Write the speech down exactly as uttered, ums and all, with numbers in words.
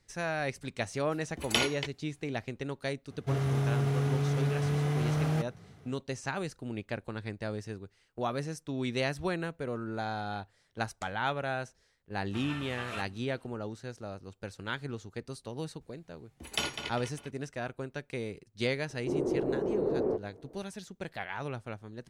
esa explicación, esa comedia, ese chiste y la gente no cae y tú te pones a preguntar, no, no soy gracioso, güey. Es que en realidad no te sabes comunicar con la gente a veces, güey. O a veces tu idea es buena, pero la, las palabras, la línea, la guía, como la usas, la, los personajes, los sujetos, todo eso cuenta, güey. A veces te tienes que dar cuenta que llegas ahí sin ser nadie, o sea, la, tú podrás ser súper cagado, la, la familia te